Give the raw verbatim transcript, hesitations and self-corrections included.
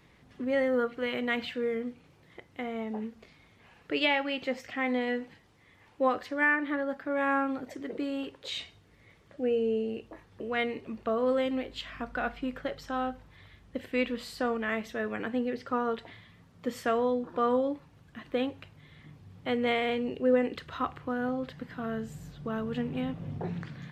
really lovely, a nice room. Um, but yeah, we just kind of walked around, had a look around, looked at the beach. We went bowling, which I've got a few clips of. The food was so nice where we went. I think it was called the Soul Bowl, I think. And then we went to Pop World because why wouldn't you?